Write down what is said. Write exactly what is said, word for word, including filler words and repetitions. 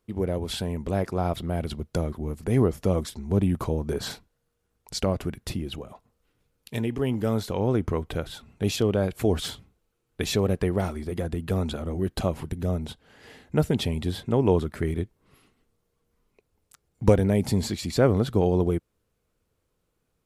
people that was saying Black Lives Matters with thugs. Well, if they were thugs, then what do you call this? It starts with a T as well. And they bring guns to all their protests. They show that force. They show that they rallies. They got their guns out. Oh, we're tough with the guns. Nothing changes. No laws are created. But in nineteen sixty-seven, let's go all the way